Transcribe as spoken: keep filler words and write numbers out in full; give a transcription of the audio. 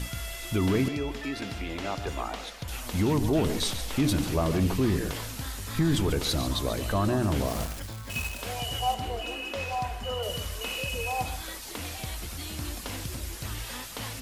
The radio isn't being optimized. Your voice isn't loud and clear. Here's what it sounds like on analog.